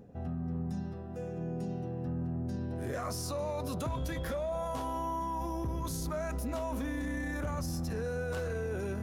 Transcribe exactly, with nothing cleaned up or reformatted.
Jasot dotykom, svet nový rastie.